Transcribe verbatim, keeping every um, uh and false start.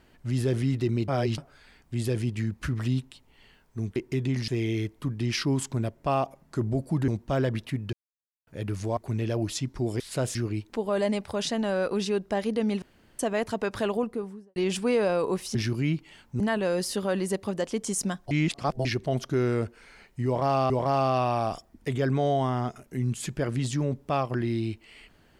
vis-à-vis des médias, vis-à-vis du public. Donc aider, c'est toutes des choses qu'on n'a pas, que beaucoup n'ont pas l'habitude de, et de voir qu'on est là aussi pour s'assurer. Pour euh, l'année prochaine euh, au J O de Paris deux mille vingt, ça va être à peu près le rôle que vous allez jouer euh, au jury final euh, sur euh, les épreuves d'athlétisme. Je pense qu'il y aura, y aura également un, une supervision par les